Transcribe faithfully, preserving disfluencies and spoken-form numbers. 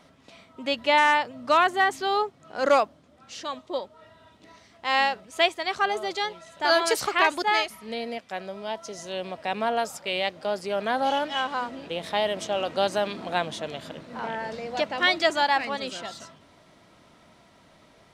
دیگه گاز است و رب شامپو. سایستانه خالص جان؟ تمام چیز خوب کم بود نیست؟ نه نه قندم چیز مکمل است که یک گاز یا ندارن. دیگه خیر انشالله گازم غمش میخوریم. که پنج هزار افغانی شد.